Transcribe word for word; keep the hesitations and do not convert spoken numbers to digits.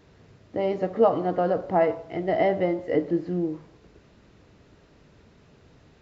there is a clog in the toilet pipe and the air vents at the zoo